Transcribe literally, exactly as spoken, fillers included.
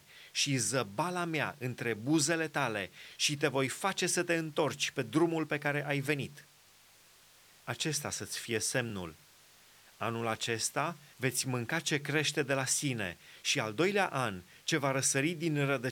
și zăbala mea între buzele tale și te voi face să te întorci pe drumul pe care ai venit. Acesta să-ți fie semnul. Anul acesta veți mânca ce crește de la sine și al doilea an ce va răsări din rădăcină